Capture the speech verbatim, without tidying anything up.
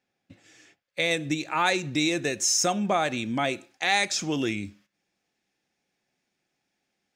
And the idea that somebody might actually